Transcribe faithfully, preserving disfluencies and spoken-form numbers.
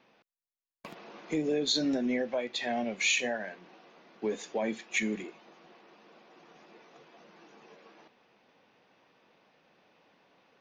He lives in the nearby town of Sharon with wife Judy.